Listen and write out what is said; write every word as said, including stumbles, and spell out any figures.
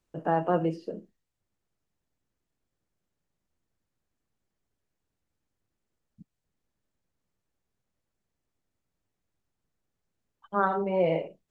बताया भविष्य। हाँ मैं